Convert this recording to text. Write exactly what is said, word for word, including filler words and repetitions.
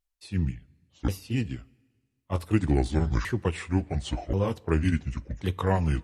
семи. Соседи. Открыть глаза, нащупать шлепанцы, халат, проверить эти куплекраны.